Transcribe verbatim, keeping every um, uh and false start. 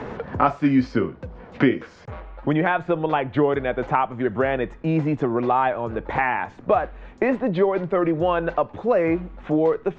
I'll see you soon. Peace. When you have someone like Jordan at the top of your brand, it's easy to rely on the past. But is the Jordan thirty-one a play for the